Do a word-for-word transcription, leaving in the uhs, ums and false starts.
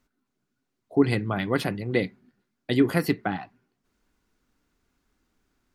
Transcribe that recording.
คุณเห็นไหมว่าฉันยังเด็ก อายุแค่สิบแปด